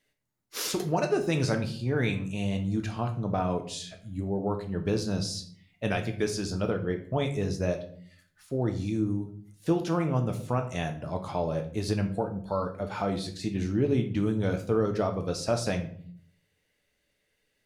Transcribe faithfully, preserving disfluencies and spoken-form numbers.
So one of the things I'm hearing in you talking about your work and your business, and I think this is another great point, is that for you, filtering on the front end, I'll call it, is an important part of how you succeed, is really doing a thorough job of assessing